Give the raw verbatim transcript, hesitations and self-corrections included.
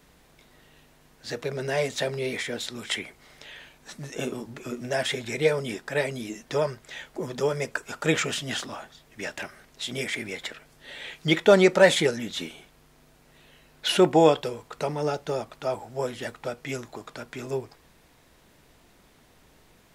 Запоминается мне еще случай. В нашей деревне крайний дом, в доме крышу снесло ветром, сильнейший ветер. Никто не просил людей. В субботу кто молоток, кто гвоздя, кто пилку, кто пилу.